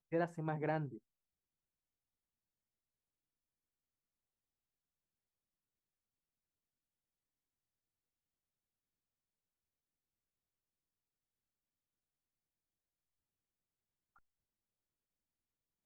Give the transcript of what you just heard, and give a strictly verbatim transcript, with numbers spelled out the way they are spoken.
Quisiera ser más grande.